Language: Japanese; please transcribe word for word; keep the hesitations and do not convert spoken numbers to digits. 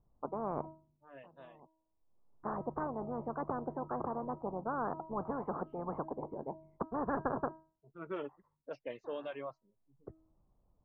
ので、はいはい、でタイの住所がちゃんと紹介されなければ、もう住所不定無職ですよね。確かにそうなりますね。